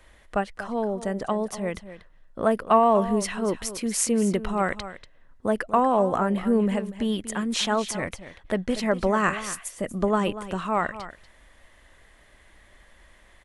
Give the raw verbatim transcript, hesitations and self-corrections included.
but cold and altered, like all whose hopes too soon depart, like all on whom have beat unsheltered the bitter blasts that blight the heart.